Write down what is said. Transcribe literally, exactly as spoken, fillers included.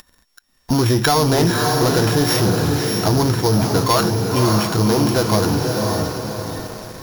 Musicalment, la cançó és simple, amb un fons de cor i instruments de corda.